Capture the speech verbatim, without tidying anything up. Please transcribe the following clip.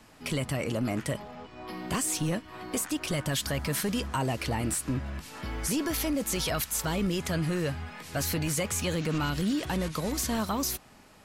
Kletterelemente. Das hier ist die Kletterstrecke für die Allerkleinsten. Sie befindet sich auf zwei Metern Höhe, was für die sechsjährige Marie eine große Herausforderung ist.